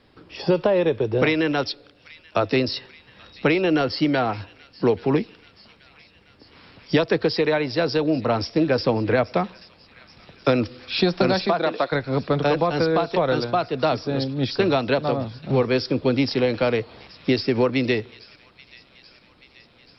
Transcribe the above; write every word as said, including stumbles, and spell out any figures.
Și să tai repede. Prin înălț... Atenție! Prin înălțimea plopului, iată că se realizează umbra în stânga sau în dreapta. În, și în stânga în și spatele, dreapta, cred că, pentru că bate în spate, soarele. În spate, da, în stânga, în dreapta, da, da, vorbesc în condițiile în care este vorbind de